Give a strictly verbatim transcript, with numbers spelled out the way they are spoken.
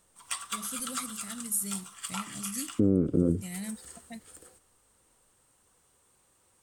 المفروض الواحد يتعامل ازاي، فاهم قصدي؟ امم. يعني انا مش عارفة